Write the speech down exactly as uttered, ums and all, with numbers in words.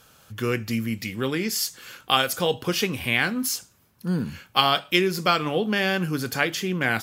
good D V D release. Uh, it's called Pushing Hands. Mm. Uh, it is about an old man who's a Tai Chi master